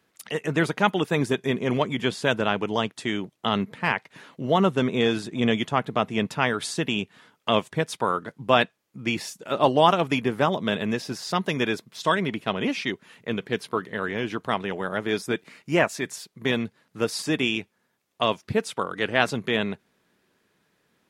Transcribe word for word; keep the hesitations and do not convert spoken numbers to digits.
there's a couple of things that in, in what you just said that I would like to unpack. One of them is, you know, you talked about the entire city of Pittsburgh, but the a lot of the development, and this is something that is starting to become an issue in the Pittsburgh area, as you're probably aware of, is that, yes, it's been the city of Pittsburgh. It hasn't been